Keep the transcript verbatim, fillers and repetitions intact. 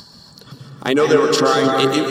I know they were trying. It, it,